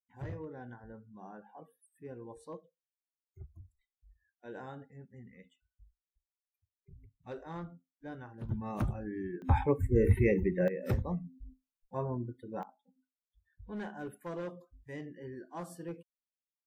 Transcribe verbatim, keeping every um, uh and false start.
هاي ولا نعلم مع الحرف في الوسط. الآن إم إن إتش. الآن لا نعلم ما الأحرف في البداية أيضا ومن بالتبع. هنا الفرق بين الأسرك